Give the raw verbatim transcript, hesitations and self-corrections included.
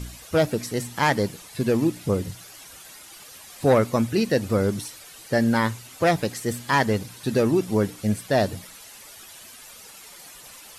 prefix is added to the root word. For completed verbs, the na prefix is added to the root word instead.